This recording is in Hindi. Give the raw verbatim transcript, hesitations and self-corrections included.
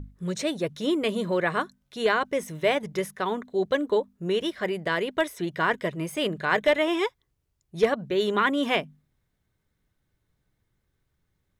मुझे यकीन नहीं हो रहा कि आप इस वैध डिस्काउंट कूपन को मेरी खरीदारी पर स्वीकार करने से इनकार कर रहे हैं। यह बेईमानी है।